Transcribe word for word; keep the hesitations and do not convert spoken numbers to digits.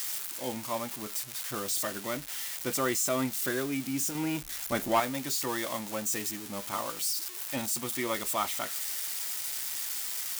own comic with her Spider-Gwen that's already selling fairly decently. Like, why make a story on Gwen Stacy with no powers? And it's supposed to be like a flashback.